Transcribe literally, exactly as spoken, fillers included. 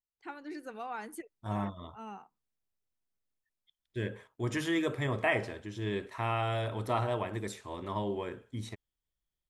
他们都是怎么玩起来的？啊。啊对，我就是一个朋友带着，就是他，我知道他在玩这个球，然后我以前。